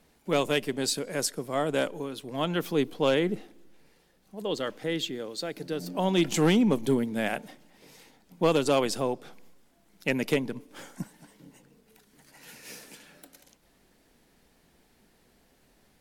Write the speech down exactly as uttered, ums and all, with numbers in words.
Well, thank you, Miz Escobar. That was wonderfully played. All those arpeggios, I could just only dream of doing that. Well, there's always hope in the kingdom.